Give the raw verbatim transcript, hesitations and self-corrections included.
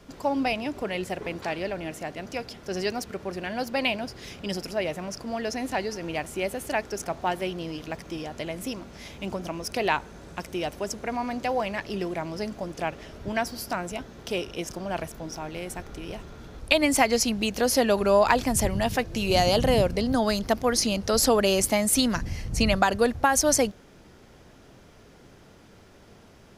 convenio con el Serpentario de la Universidad de Antioquia. Entonces ellos nos proporcionan los venenos y nosotros ahí hacemos como los ensayos de mirar si ese extracto es capaz de inhibir la actividad de la enzima. Encontramos que la actividad fue supremamente buena y logramos encontrar una sustancia que es como la responsable de esa actividad. En ensayos in vitro se logró alcanzar una efectividad de alrededor del noventa por ciento sobre esta enzima. Sin embargo, el paso a seguir